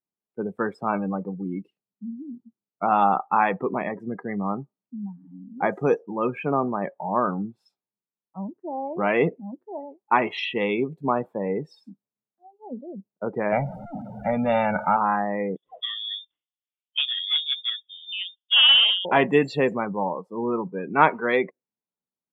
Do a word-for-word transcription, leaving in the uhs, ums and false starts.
for the first time in like a week. Mm-hmm. Uh, I put my eczema cream on. Nice. I put lotion on my arms. Okay. Right? Okay. I shaved my face. Oh, yeah, you did. Okay. And then I... I did shave my balls a little bit. Not great.